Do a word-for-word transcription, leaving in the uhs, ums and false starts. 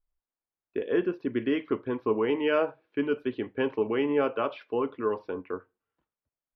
Der älteste Beleg für Pennsylvania findet sich im Pennsylvania Dutch Folklore Center.